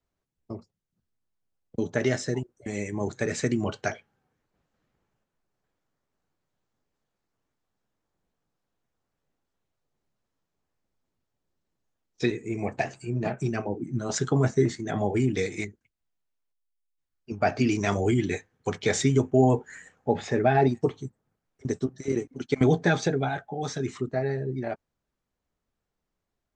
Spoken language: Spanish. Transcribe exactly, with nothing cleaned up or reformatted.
Me gustaría ser, eh, me gustaría ser inmortal. Sí, inmortal, ina- inamovible, no sé cómo se dice, inamovible, eh, imbatible, inamovible, porque así yo puedo observar y porque, de tú te- porque me gusta observar cosas, disfrutar, ir a-